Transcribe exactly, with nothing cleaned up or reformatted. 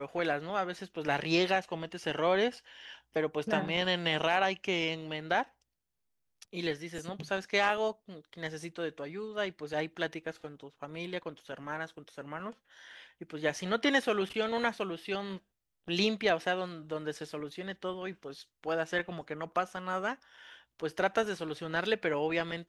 hojuelas, ¿no? A veces pues la riegas, cometes errores, pero pues Claro. también en errar hay que enmendar y les dices, no, pues ¿sabes qué hago? Necesito de tu ayuda y pues ahí platicas con tu familia, con tus hermanas, con tus hermanos y pues ya, si no tienes solución, una solución limpia, o sea, donde, donde se solucione todo y pues pueda ser como que no pasa nada, pues tratas de solucionarle, pero obviamente